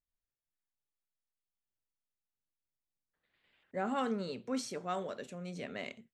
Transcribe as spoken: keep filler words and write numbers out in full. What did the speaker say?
然后你不喜欢我的兄弟姐妹，